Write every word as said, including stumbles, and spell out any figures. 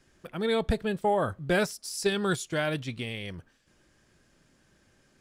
I'm gonna go Pikmin four. Best sim or strategy game.